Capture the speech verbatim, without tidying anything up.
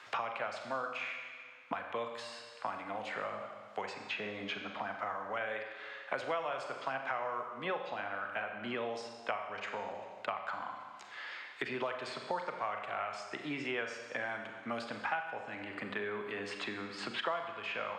podcast merch, my books, Finding Ultra, Voicing Change in the Plant Power Way, as well as the Plant Power Meal Planner at meals dot rich roll dot com. If you'd like to support the podcast, the easiest and most impactful thing you can do is to subscribe to the show